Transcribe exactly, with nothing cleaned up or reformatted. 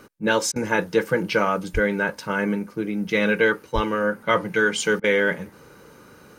Nelson had different jobs during that time, including janitor, plumber, carpenter, surveyor, and